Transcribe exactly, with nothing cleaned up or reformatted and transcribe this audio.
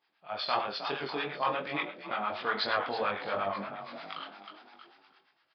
uh, sound that's typically on a beat. Uh, for example, like um,